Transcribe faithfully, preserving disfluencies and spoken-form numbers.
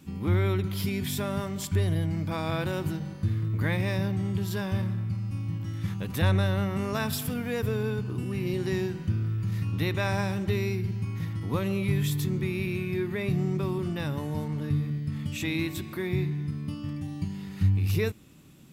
The world, it keeps on spinning, part of the grand design. A diamond lasts forever, but we live day by day. What used to be a rainbow, now only shades of gray. You hear